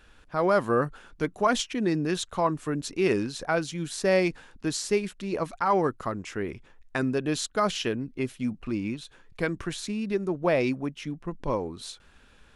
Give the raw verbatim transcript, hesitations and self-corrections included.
However, the question in this conference is, as you say, the safety of our country, and the discussion, if you please, can proceed in the way which you propose.